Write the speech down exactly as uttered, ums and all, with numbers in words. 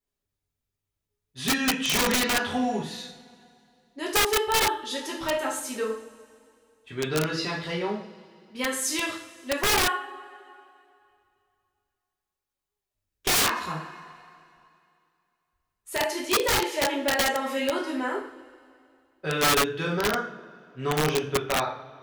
Zut, j'ai oublié ma trousse. Ne t'en fais pas, je te prête un stylo. Tu me donnes aussi un crayon? Bien sûr, le voilà. Quatre. Ça te dit d'aller faire une balade en vélo demain? Euh, demain? Non, je ne peux pas.